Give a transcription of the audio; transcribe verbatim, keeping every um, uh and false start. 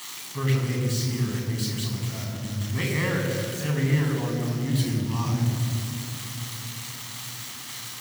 version of A B C or N B C or something like that. They air it every year on, on YouTube live.